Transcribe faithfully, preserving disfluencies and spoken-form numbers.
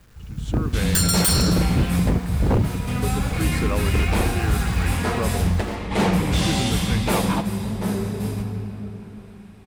to survey. But the preset always disappeared and made trouble. Given the thing up.